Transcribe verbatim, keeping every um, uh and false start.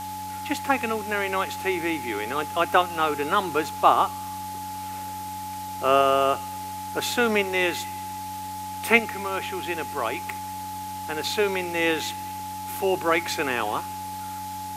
Just take an ordinary night's T V viewing. I, I don't know the numbers, but uh, assuming there's ten commercials in a break, and assuming there's four breaks an hour,